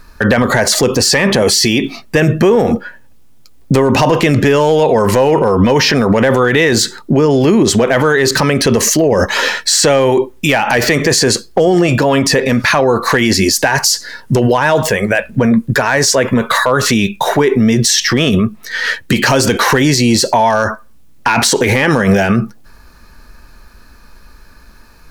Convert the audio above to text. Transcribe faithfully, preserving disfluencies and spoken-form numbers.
Democrats flip the Santos seat, then boom, the Republican bill or vote or motion or whatever it is will lose whatever is coming to the floor. So, yeah, I think this is only going to empower crazies. That's the wild thing, that when guys like McCarthy quit midstream because the crazies are absolutely hammering them,